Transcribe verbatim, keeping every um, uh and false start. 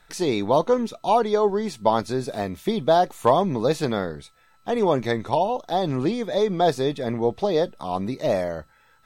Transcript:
Galaxy welcomes audio responses and feedback from listeners. Anyone can call and leave a message and we'll play it on the air.